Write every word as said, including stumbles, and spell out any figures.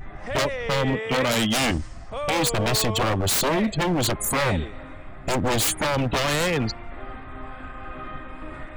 hey. dot com dot a u. Oh. Here's the message I received. Who was it from? It was from Diane's